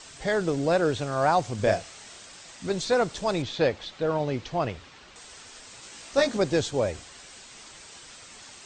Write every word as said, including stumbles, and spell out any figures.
paired to the letters in our alphabet. But instead of twenty-six, there are only twenty. Think of it this way.